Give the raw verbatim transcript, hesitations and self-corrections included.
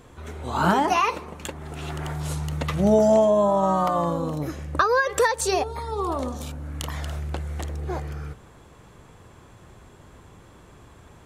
What? Dad? Whoa! I want to touch it. Whoa.